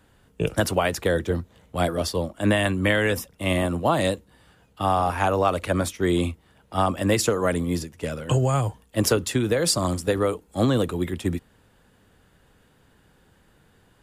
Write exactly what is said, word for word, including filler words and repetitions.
Yeah. That's Wyatt's character, Wyatt Russell. And then Meredith and Wyatt uh, had a lot of chemistry, um, and they started writing music together. Oh, wow. And so two of their songs, they wrote only like a week or two before.